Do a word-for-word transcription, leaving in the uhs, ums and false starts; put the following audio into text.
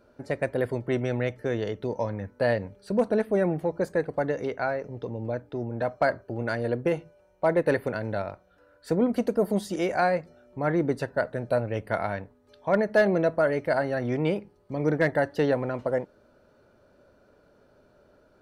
Rancangan telefon premium mereka iaitu Honor ten. Sebuah telefon yang memfokuskan kepada A I untuk membantu mendapat penggunaan yang lebih pada telefon anda. Sebelum kita ke fungsi A I, mari bercakap tentang rekaan. Honor ten mendapat rekaan yang unik menggunakan kaca yang menampakkan